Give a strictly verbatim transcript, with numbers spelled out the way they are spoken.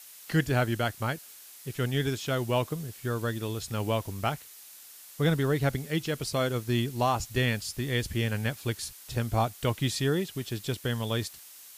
Good to have you back, mate. If you're new to the show, welcome. If you're a regular listener, welcome back. We're going to be recapping each episode of The Last Dance, the E S P N and Netflix ten-part docuseries, which has just been released